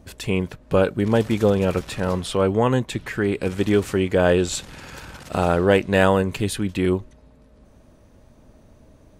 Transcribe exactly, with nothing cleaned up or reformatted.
fifteenth, but we might be going out of town, so I wanted to create a video for you guys uh, right now in case we do.